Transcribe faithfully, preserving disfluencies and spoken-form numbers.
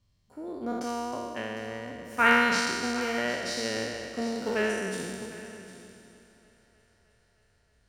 No to e, fajnie, jeśli umie się komunikować z ludźmi.